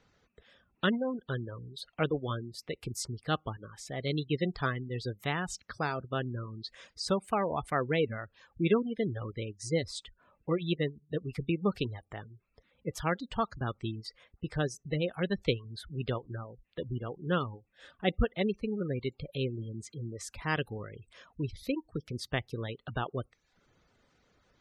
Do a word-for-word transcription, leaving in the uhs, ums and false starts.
Unknown unknowns are the ones that can sneak up on us. At any given time, there's a vast cloud of unknowns so far off our radar we don't even know they exist, or even that we could be looking at them. It's hard to talk about these because they are the things we don't know that we don't know. I'd put anything related to aliens in this category. We think we can speculate about what